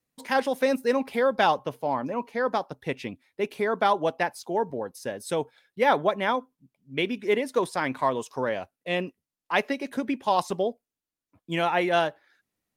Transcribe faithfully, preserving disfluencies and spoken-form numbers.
casual fans, they don't care about the farm. They don't care about the pitching. They care about what that scoreboard says. So yeah, what now? Maybe it is go sign Carlos Correa. And I think it could be possible. You know, I, uh,